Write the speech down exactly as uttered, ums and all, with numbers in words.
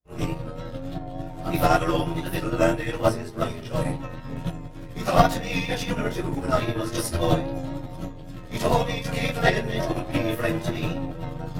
On the fat alone in the fiddle and it was his bright joy. He thought to me a tuner too when I was just a boy. He told me to keep the men, it wouldn't be a friend to me.